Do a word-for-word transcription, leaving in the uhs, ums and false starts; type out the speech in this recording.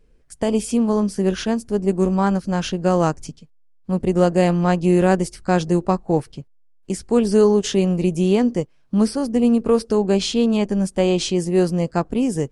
стали символом совершенства для гурманов нашей галактики. Мы предлагаем магию и радость в каждой упаковке. Используя лучшие ингредиенты, мы создали не просто угощение, это настоящие звездные капризы,